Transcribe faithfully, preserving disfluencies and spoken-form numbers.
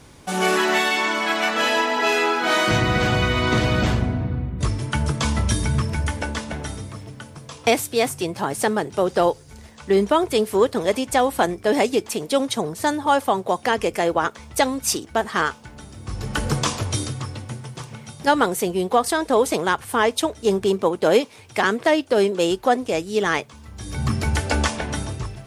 S B S 電台新聞報道，聯邦政府同一啲州份對喺疫情中重新開放國家嘅計劃爭持不下。歐盟成員國商討成立快速應變部隊，減低對美軍嘅依賴。